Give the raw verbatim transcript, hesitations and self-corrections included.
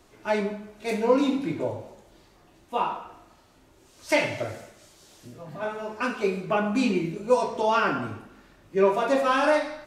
che l'Olimpico fa sempre, lo fanno anche i bambini di otto anni, glielo fate fare